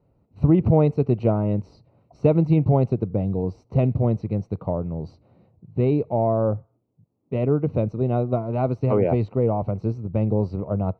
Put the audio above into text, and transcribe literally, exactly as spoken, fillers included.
Three points at the Giants, seventeen points at the Bengals, ten points against the Cardinals. They are better defensively. Now, they obviously haven't oh, yeah. faced great offenses. The Bengals are not